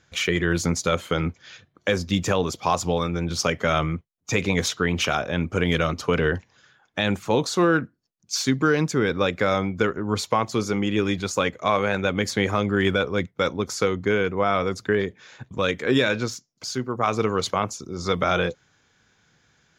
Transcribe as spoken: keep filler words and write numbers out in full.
shaders and stuff and as detailed as possible, and then just like um taking a screenshot and putting it on Twitter. And folks were super into it. Like um the response was immediately just like, oh man, that makes me hungry, that like that looks so good, wow, that's great. Like yeah, just super positive responses about it.